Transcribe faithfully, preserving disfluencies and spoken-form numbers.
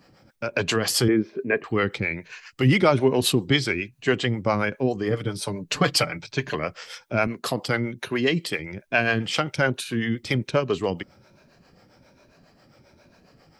addresses, networking. But you guys were also busy, judging by all the evidence on Twitter in particular, um, content creating. And shout out to Tim Turbo's role.